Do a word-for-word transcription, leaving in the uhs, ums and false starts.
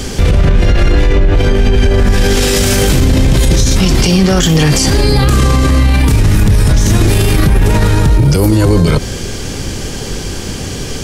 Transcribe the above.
Ведь ты не должен драться. Да у меня выбора.